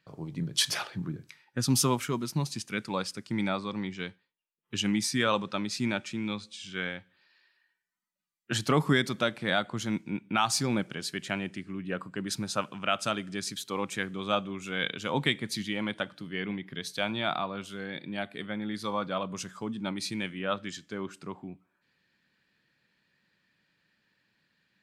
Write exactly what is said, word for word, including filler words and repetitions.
a uvidíme, čo ďalej bude. Ja som sa vo všeobecnosti stretol aj s takými názormi, že, že misia alebo tá misijná činnosť, že, že trochu je to také akože násilné presvedčanie tých ľudí, ako keby sme sa vracali kdesi v storočiach dozadu, že, že OK, keď si žijeme tak tú vieru my kresťania, ale že nejak evangelizovať alebo že chodiť na misijné výjazdy, že to je už trochu